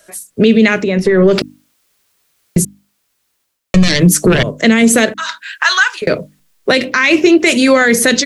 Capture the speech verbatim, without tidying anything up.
maybe not the answer you're looking for in there in school. And I said, oh, I love you. Like, I think that you are such